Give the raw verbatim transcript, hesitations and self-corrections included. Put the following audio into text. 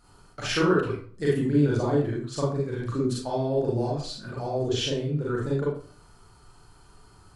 Assuredly, if you mean as I do, something that includes all the loss and all the shame that are thinkable.